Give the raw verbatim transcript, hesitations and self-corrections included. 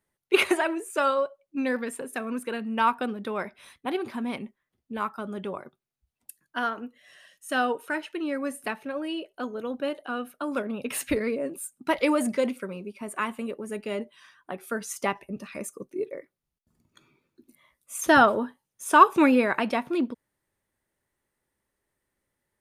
because I was so nervous that someone was gonna knock on the door. Not even come in, knock on the door. Um, so freshman year was definitely a little bit of a learning experience, but it was good for me because I think it was a good, like, first step into high school theater. So, sophomore year, I definitely